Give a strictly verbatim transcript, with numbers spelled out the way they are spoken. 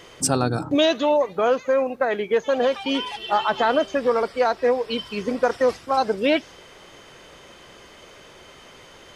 अच्छा लगा। में जो गर्ल्स हैं उनका एलिगेशन है कि अचानक से जो लड़के आते हैं वो टीजिंग करते हैं, उसके बाद रेट